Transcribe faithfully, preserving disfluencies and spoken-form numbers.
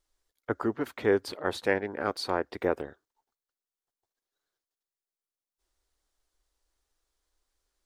A group of kids are standing outside together.